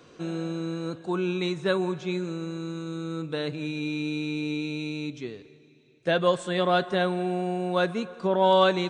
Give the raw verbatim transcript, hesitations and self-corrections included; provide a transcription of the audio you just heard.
كل زوج بهيج تبصرة وذكرى